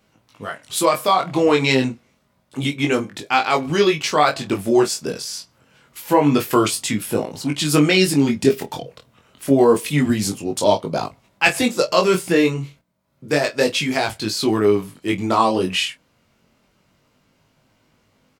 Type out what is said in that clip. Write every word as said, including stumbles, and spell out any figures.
Right. So I thought going in, you, you know, I, I really tried to divorce this from the first two films, which is amazingly difficult for a few reasons we'll talk about. I think the other thing that that you have to sort of acknowledge